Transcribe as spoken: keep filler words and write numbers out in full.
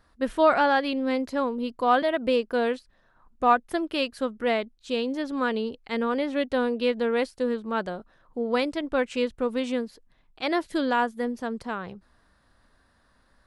Before Aladdin went home, he called at a baker's, bought some cakes of bread, changed his money, and on his return gave the rest to his mother, who went and purchased provisions enough to last them some time.